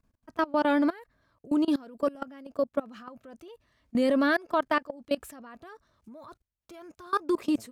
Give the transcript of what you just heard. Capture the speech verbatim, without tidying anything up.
वातावरणमा उनीहरूको लगानीको प्रभावप्रति निर्माणकर्ताको उपेक्षाबाट म अत्यन्त दुखी छु।